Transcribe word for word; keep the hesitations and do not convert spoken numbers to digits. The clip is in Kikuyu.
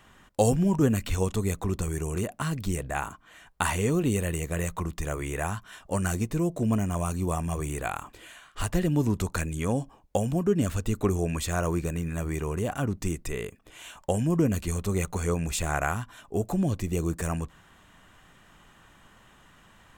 O mũndũ ena kĩhoto gĩa kũruta wĩra ũrĩa angĩenda, aheo rĩera rĩega rĩa kũrutĩra wĩra, ona agitĩrwo kumana na wagi wa mawĩra. Hatarĩ mũthutũkanio, o mũndũ nĩ abatiĩ kũrĩhwo mũcara ũiganaine na wĩra ũrĩa arutĩte. O mũndũ ena kĩhoto gĩa kũheo mũcara ũkũmũhotithia gũikara